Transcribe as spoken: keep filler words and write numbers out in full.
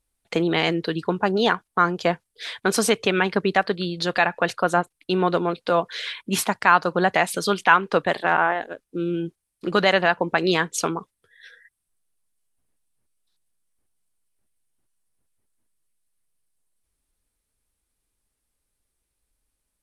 intrattenimento, di compagnia anche. Non so se ti è mai capitato di giocare a qualcosa in modo molto distaccato con la testa, soltanto per eh, mh, godere della compagnia, insomma.